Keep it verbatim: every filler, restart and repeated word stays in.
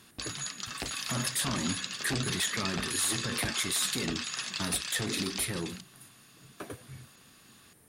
At the time, Cooper described Zipper Catch's skin as "totally kill".